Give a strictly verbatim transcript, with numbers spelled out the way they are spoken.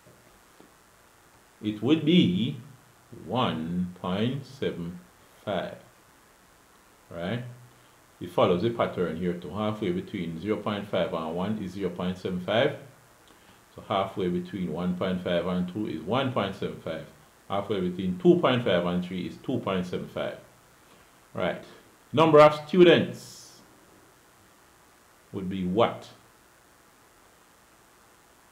it would be one point seven five, right? It follows a pattern here too. Halfway between zero point five and one is zero point seven five. So halfway between one point five and two is one point seven five. Halfway between two point five and three is two point seven five. Right. Number of students would be what?